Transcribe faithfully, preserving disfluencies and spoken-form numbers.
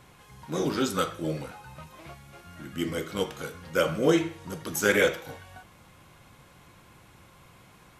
Мы уже знакомы. Любимая кнопка «Домой» на подзарядку.